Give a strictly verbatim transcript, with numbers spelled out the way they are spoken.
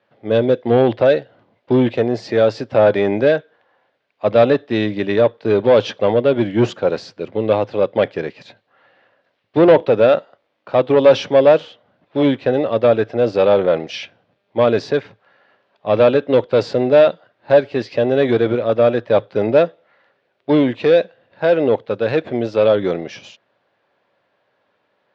Mehmet Moğoltay bu ülkenin siyasi tarihinde adaletle ilgili yaptığı bu açıklamada bir yüz karasıdır. Bunu da hatırlatmak gerekir. Bu noktada kadrolaşmalar bu ülkenin adaletine zarar vermiş. Maalesef adalet noktasında herkes kendine göre bir adalet yaptığında bu ülke her noktada hepimiz zarar görmüşüz.